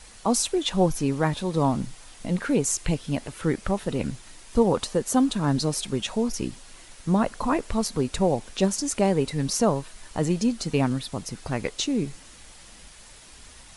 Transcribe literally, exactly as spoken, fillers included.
Ostrich Horsey rattled on, and Chris, pecking at the fruit proffered him, thought that sometimes Ostrich Horsey might quite possibly talk just as gaily to himself as he did to the unresponsive Claggett Chew.